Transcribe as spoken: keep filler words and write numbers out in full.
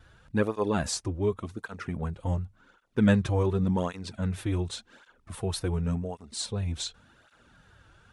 Nevertheless, the work of the country went on. The men toiled in the mines and fields, perforce they were no more than slaves.